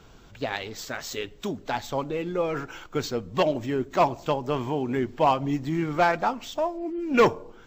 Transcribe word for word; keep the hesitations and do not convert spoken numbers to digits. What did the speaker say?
Bien, et ça c'est tout à son éloge que ce bon vieux canton de Vaud n'ait pas mis du vin dans son eau.